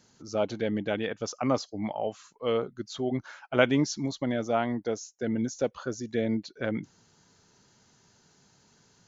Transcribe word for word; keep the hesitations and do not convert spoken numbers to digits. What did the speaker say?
Seite der Medaille etwas andersrum aufgezogen. Äh, Allerdings muss man ja sagen, dass der Ministerpräsident ähm,